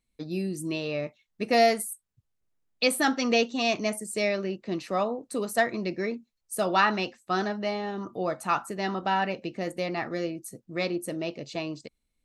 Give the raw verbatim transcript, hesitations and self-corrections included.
use Nair because it's something they can't necessarily control to a certain degree. So why make fun of them or talk to them about it because they're not really t- ready to make a change